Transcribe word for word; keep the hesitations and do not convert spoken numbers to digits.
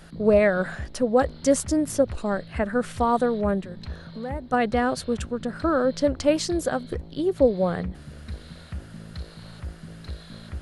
Where, to what distance apart, had her father wandered, led by doubts which were to her temptations of the evil one?